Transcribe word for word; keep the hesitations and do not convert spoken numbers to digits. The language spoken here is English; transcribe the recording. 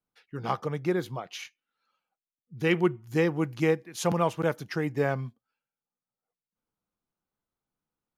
You're not going to get as much. They would, they would get, someone else would have to trade them